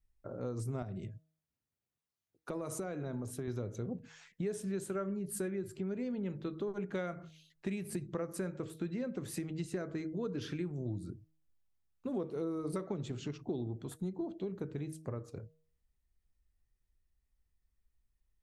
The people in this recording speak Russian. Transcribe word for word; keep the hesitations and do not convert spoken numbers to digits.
э, знания. Колоссальная массовизация. Вот если сравнить с советским временем, то только тридцать процентов студентов в семидесятые годы шли в вузы. Ну вот, э, закончивших школу выпускников только тридцать процентов.